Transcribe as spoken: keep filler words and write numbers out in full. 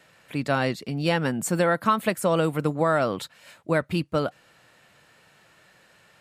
died in Yemen. So there are conflicts all over the world where people